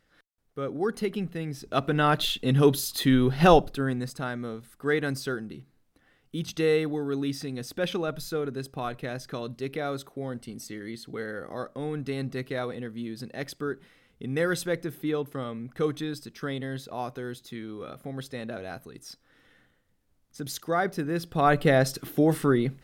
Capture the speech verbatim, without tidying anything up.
But we're taking things up a notch in hopes to help during this time of great uncertainty. Each day, we're releasing a special episode of this podcast called Dickau's Quarantine Series, where our own Dan Dickau interviews an expert in their respective field, from coaches to trainers, authors to uh, former standout athletes. Subscribe to this podcast for free